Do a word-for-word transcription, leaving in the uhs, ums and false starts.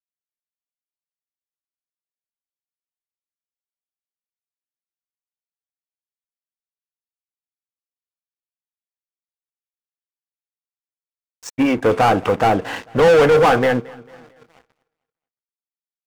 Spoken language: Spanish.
Sí, total, total. No, bueno, Juan, me han,